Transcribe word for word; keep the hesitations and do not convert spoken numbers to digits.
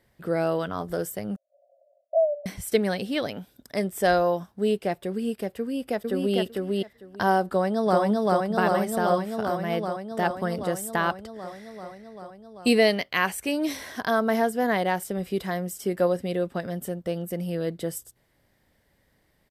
grow and all those things stimulate healing. And so week after week after week after week after week of going alone, going alone by myself, um, I had at that point just stopped even asking um, my husband. I had asked him a few times to go with me to appointments and things, and he would just